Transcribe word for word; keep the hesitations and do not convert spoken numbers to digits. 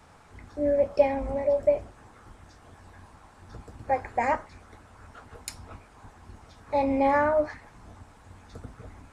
move it down a little bit, like that. And now